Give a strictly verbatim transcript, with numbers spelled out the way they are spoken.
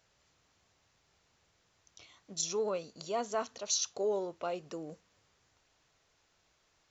джой я завтра в школу пойду